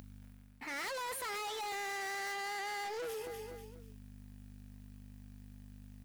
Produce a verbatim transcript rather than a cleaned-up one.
Halo sayang.